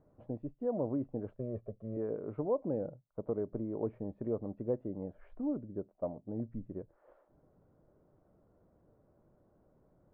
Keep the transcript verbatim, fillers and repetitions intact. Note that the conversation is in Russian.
системы, выяснили, что есть такие животные, которые при очень серьезном тяготении существуют где-то там вот на Юпитере.